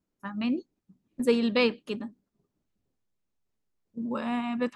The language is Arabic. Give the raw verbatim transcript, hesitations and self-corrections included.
فاهماني؟ زي الباب كده. وبتحط